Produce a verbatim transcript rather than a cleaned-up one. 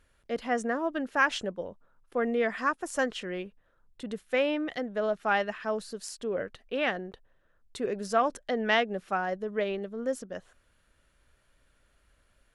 It has now been fashionable for near half a century to defame and vilify the House of Stuart, and to exalt and magnify the reign of Elizabeth.